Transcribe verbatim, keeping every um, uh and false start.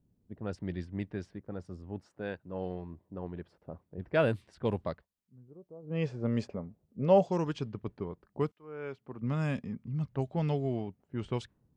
Викаме с миризмите, свикване с звуците. Много, много ми липсва това. И така де, скоро пак. Между другото, аз винаги се замислям. Много хора обичат да пътуват, което е, според мен, има толкова много философски